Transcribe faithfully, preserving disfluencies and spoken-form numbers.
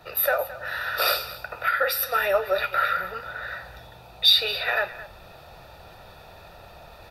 So, her smile lit up her room. She had